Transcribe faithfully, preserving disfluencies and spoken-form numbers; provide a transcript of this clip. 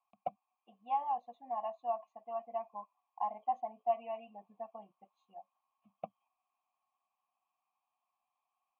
Egia da osasun arazoak, esate baterako, arreta sanitarioari lotutako infekzioak.